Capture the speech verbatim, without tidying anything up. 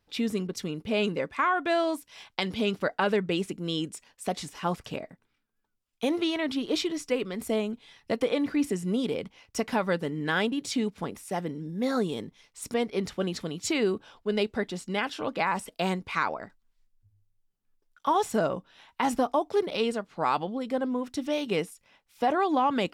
choosing between paying their power bills and paying for other basic needs such as healthcare. N V Energy issued a statement saying that the increase is needed to cover the ninety-two point seven million dollars spent in twenty twenty-two when they purchased natural gas and power. Also, as the Oakland A's are probably going to move to Vegas, federal lawmakers